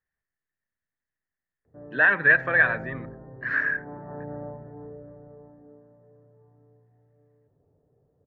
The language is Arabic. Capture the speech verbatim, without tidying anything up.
لا انا كنت جاي اتفرج على هزيمه.